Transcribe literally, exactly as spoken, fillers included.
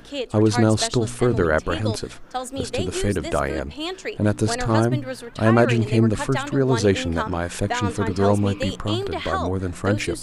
I was now still further apprehensive as to the fate of Diane, and at this time, I imagine came the first realization that my affection for the girl might be prompted by more than friendship.